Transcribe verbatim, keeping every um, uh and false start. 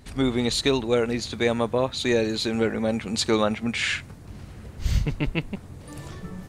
moving a skill to where it needs to be on my bar. So yeah, it is inventory management, skill management.